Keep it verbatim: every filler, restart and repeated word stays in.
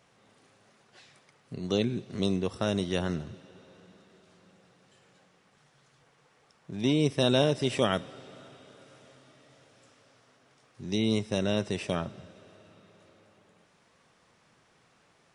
ظل من دخان جهنم ذي ثلاث شعب ذي ثلاث شعب